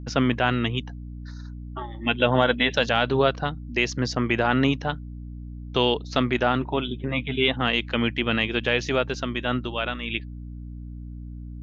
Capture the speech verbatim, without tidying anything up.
संविधान नहीं था, मतलब हमारा देश आज़ाद हुआ था, देश में संविधान नहीं था, तो संविधान को लिखने के लिए हाँ एक कमेटी बनाएगी, तो जाहिर सी बात है संविधान दोबारा नहीं लिख